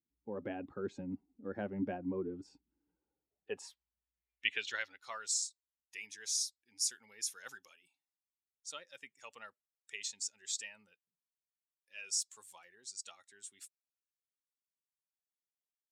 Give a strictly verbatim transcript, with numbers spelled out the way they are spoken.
or a bad person or having bad motives. It's because driving a car is dangerous in certain ways for everybody. So I, I think helping our patients understand that as providers, as doctors, we